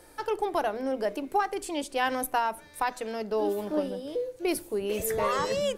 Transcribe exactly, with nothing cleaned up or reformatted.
Dacă îl cumpărăm, nu-l gătim, poate cine știe, anul ăsta facem noi două un biscuiți. Biscuiți.